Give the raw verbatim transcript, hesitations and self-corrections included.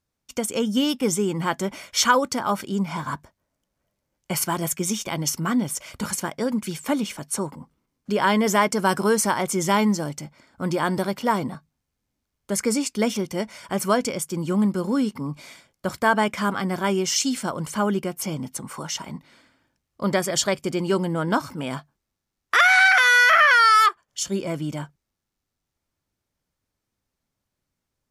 das er je gesehen hatte, schaute auf ihn herab. Es war das Gesicht eines Mannes, doch es war irgendwie völlig verzogen. Die eine Seite war größer, als sie sein sollte, und die andere kleiner. Das Gesicht lächelte, als wollte es den Jungen beruhigen, doch dabei kam eine Reihe schiefer und fauliger Zähne zum Vorschein. Und das erschreckte den Jungen nur noch mehr. »Ah!« schrie er wieder.